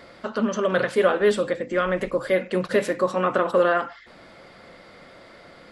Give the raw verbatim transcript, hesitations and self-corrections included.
No solo me refiero al beso, que efectivamente coger, que un jefe coja a una trabajadora